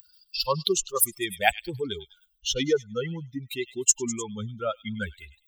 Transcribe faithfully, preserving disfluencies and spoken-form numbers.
সন্তোষ ট্রফিতে ব্যর্থ হলেও সৈয়দ নঈমুদ্দিনকে কোচ করল মহিন্দ্রা ইউনাইটেড।